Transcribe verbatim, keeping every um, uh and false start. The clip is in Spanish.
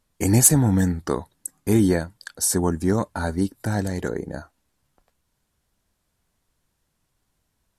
En ese momento, ella se volvió adicta a la heroína.